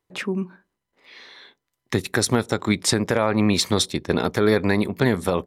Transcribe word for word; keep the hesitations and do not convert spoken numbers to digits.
Čum. Teďka jsme v takové centrální místnosti. Ten ateliér není úplně velký,